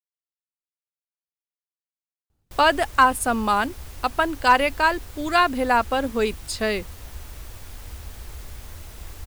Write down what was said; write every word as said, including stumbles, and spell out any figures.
पद आ सम्मान अपन कार्यकाल पूरा भेला पर होइत छै।